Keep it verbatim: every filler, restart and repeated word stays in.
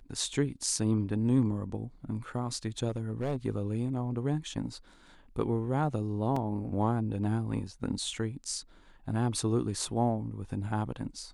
The streets seemed innumerable, and crossed each other irregularly in all directions, but were rather long, winding alleys than streets, and absolutely swarmed with inhabitants.